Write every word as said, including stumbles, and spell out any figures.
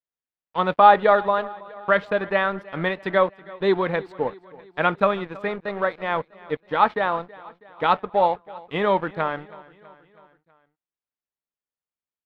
On the five-yard line, fresh set of downs, a minute to go, they would have scored. And I'm telling you the same thing right now. If Josh Allen got the ball in overtime,